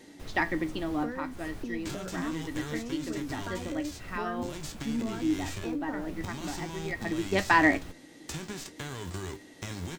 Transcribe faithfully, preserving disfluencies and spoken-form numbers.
Doctor Bertino Love talks about his dreams grounded in the critique of injustice. So, like, how do we do that so better? Like, you're talking about every year, how do we get better? Tempest Aero Group.